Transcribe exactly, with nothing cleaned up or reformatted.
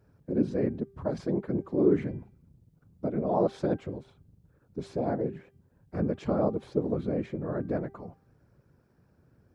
It is a depressing conclusion, but in all essentials, the savage and the child of civilization are identical.